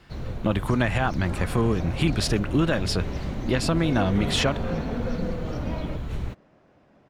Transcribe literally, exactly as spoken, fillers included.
Når det kun er her, man kan få en helt bestemt uddannelse, ja, så mener Mix Shot,